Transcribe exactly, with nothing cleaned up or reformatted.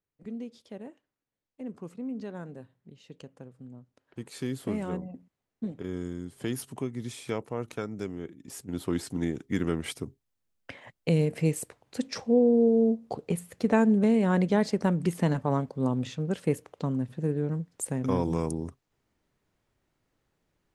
Günde iki kere benim profilim incelendi bir şirket tarafından. Peki şeyi Ve soracağım. yani hı, Ee, Facebook'a giriş yaparken de mi ismini soy ismini girmemiştin? e, Facebook'ta çok eskiden ve yani gerçekten bir sene falan kullanmışımdır. Facebook'tan nefret ediyorum, Allah sevmiyorum. Allah.